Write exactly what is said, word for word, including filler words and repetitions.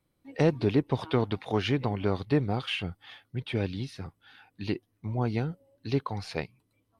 Aide les porteurs de projets dans leurs démarches, mutualise les moyens, les conseille.